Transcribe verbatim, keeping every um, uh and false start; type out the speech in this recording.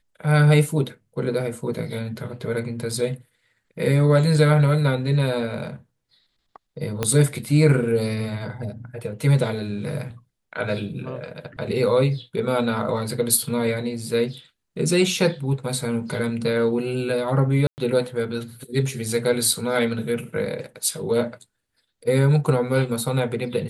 آه، هيفوتك كل ده، هيفوتك يعني. انت خدت بالك انت ازاي؟ آه، وبعدين زي ما احنا قلنا عندنا آه، وظائف كتير آه، هتعتمد على ال على ال اه. على ال إيه آي، بمعنى أو على الذكاء الاصطناعي يعني. ازاي؟ زي الشات بوت مثلا والكلام ده، والعربيات دلوقتي بقى بتمشي بالذكاء الاصطناعي من غير آه، سواق. آه، ممكن عمال المصانع بنبدأ